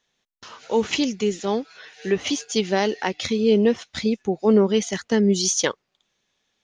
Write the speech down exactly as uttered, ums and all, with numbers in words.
Au fil des ans, le festival a créé neuf prix pour honorer certains musiciens.